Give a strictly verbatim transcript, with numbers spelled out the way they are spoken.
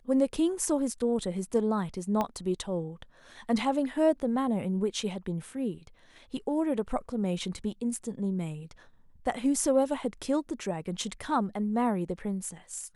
When the king saw his daughter, his delight is not to be told, and having heard the manner in which she had been freed, he ordered a proclamation to be instantly made, that whosoever had killed the dragon should come and marry the princess.